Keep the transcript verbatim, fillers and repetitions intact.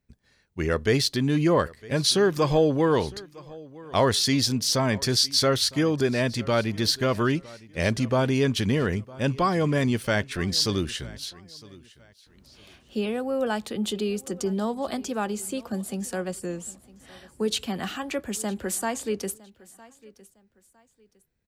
We are based in New York and serve the whole world. Our seasoned scientists are skilled in antibody discovery, antibody engineering, and biomanufacturing solutions. Here we would like to introduce the de novo antibody sequencing services, which can one hundred percent precisely distinguish